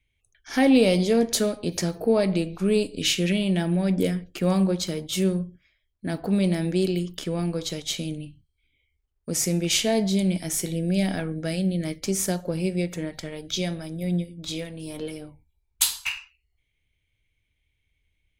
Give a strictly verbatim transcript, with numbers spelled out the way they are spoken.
Hali ya joto itakuwa degree ishirini na moja kiwango cha juu na kumi na mbili kiwango cha chini. Usimbishaji ni asilimia arobaini na tisa, kwa hivyo tunatarajia manyunyu jioni ya leo.